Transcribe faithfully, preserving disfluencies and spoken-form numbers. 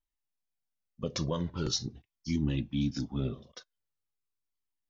But to one person you may be the world.